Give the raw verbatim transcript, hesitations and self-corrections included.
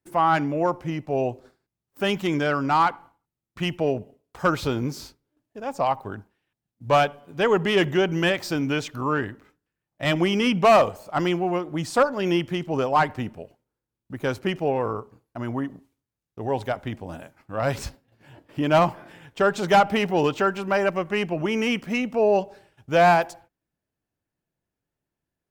find more people thinking they're not people persons. Yeah, that's awkward. But there would be a good mix in this group. And we need both. I mean, we certainly need people that like people, because people are, I mean, we, the world's got people in it, right? You know, church has got people. The church is made up of people. We need people that